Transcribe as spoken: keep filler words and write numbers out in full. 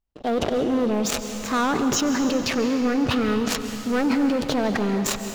eighty-eight meters, tall and two hundred twenty-one pounds, one hundred kilograms.